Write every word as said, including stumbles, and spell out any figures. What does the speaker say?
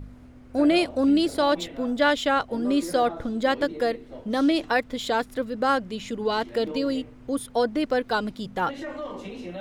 उ'नें उन्नी सौ छपुंजा शा उन्नी सौ ठुंजा तक्कर नमें अर्थशास्त्र विभाग दी शुरुआत करदे होई उस औह्‌दे पर कम्म कीता।